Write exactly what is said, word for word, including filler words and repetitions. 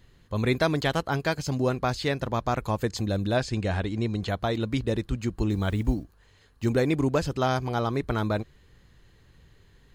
Pemerintah mencatat angka kesembuhan pasien terpapar covid sembilan belas hingga hari ini mencapai lebih dari tujuh puluh lima ribu. Jumlah ini berubah setelah mengalami penambahan